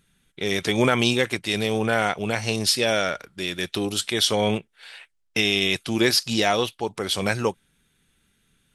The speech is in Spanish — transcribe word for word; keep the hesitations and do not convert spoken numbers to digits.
Eh, tengo una amiga que tiene una, una agencia de, de tours que son eh, tours guiados por personas